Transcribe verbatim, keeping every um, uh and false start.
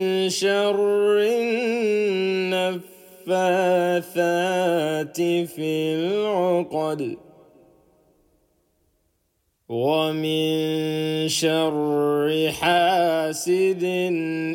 شر النفاثات في العقد ومن شر حاسد